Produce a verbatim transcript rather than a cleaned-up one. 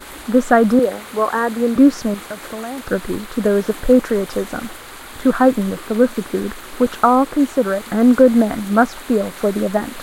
This idea will add the inducements of philanthropy to those of patriotism, to heighten the solicitude which all considerate and good men must feel for the event.